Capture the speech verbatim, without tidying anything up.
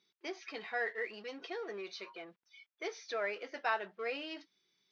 This can hurt or even kill the new chicken. This story is about a brave